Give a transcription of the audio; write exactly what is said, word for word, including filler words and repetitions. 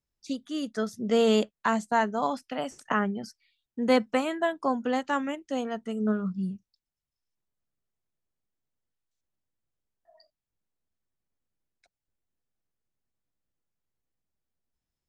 chiquitos de hasta dos, tres años dependan completamente de la tecnología.